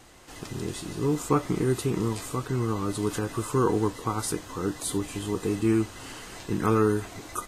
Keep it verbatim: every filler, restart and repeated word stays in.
And there's these little fucking irritating little fucking rods, which I prefer over plastic parts, which is what they do in other